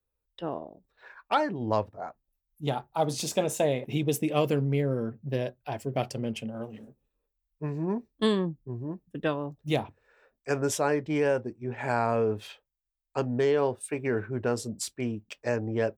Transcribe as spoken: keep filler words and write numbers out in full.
doll. I love that. Yeah, I was just gonna say, he was the other mirror that I forgot to mention earlier. Mhm. Mm. Mhm. The doll. Yeah. And this idea that you have a male figure who doesn't speak, and yet